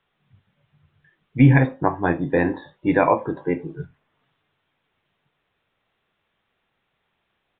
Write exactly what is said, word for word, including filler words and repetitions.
Wie heißt noch mal die Band, die da aufgetreten ist?